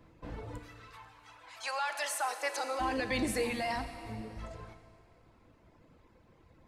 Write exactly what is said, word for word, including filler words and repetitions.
Yıllardır sahte tanılarla beni zehirleyen,